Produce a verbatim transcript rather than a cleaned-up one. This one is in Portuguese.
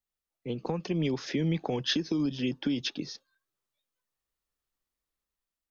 Encontre-me o filme com o título de Twitches